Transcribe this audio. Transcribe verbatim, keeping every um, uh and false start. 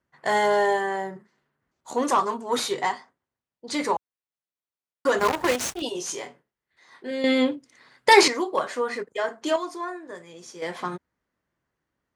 呃，红枣能补血，这种可能会信一些。嗯，但是如果说是比较刁钻的那些方